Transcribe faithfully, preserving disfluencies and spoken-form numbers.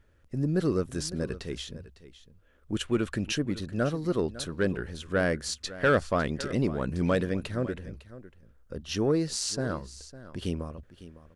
In the middle of this meditation, which would have contributed not a little to render his rags terrifying to anyone who might have encountered him, a joyous sound became audible.